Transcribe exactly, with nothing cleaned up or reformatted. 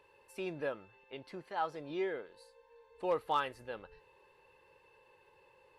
seen them in two thousand years. Thor finds them